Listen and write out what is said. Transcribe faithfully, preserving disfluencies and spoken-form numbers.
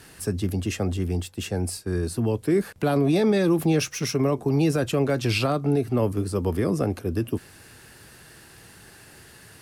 dziewięćdziesiąt dziewięć tysięcy złotych. Planujemy również w przyszłym roku nie zaciągać żadnych nowych zobowiązań, kredytów.